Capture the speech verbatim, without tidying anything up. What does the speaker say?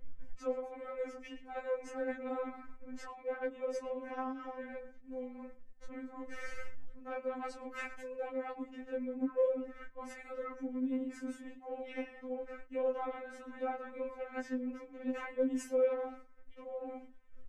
저 공간에서 빛나는 사례가 정답이어서 하나의 몸, 결국 나가마저 같은 답을 하고 있기 때문에 물론 어색한 부분이 있을 수 있고 또 여러 당안에서도 야당 역할을 하시는 분들이 당연히 있어요. 또